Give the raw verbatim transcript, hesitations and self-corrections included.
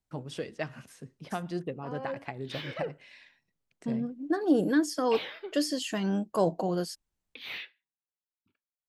口水这样子，要么就是嘴巴都打开的状态。对、嗯，那你那时候就是选狗狗的时候